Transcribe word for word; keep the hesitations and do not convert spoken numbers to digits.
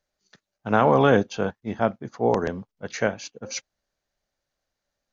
An hour later he had before him a chest of